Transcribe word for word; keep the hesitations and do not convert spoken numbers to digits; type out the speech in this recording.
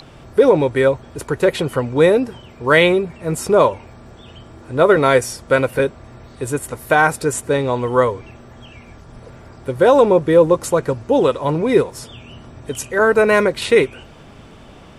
Velomobile is protection from wind, rain, and snow. Another nice benefit is it's the fastest thing on the road. The Velomobile looks like a bullet on wheels. Its aerodynamic shape